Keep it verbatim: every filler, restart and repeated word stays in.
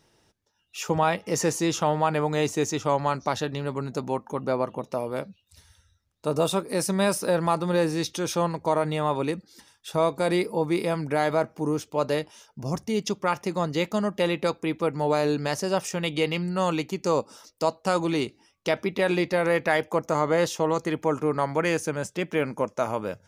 সময় এসএসসি সমমান এবং এইচএসসি সমমান পাশের নিম্নবর্ণিত বোর্ড কোড ব্যবহার করতে হবে। তো দর্শক এস এম এস এর মাধ্যমে রেজিস্ট্রেশন করার নিয়মাবলী। সহকারী ওবিএম ড্রাইভার পুরুষ পদে ভর্তি ইচ্ছুক প্রার্থীগণ যে কোনো টেলিটক প্রিপেড মোবাইল মেসেজ অপশনে গিয়ে নিম্নলিখিত তথ্যাগুলি ক্যাপিটাল লিটারে টাইপ করতে হবে, ষোলো ত্রিপল টু নম্বরে এস এম এসটি প্রেরণ করতে হবে।